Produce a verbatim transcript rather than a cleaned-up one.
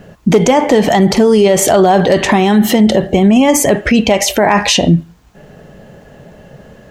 The death of Antyllius allowed a triumphant Opimius a pretext for action.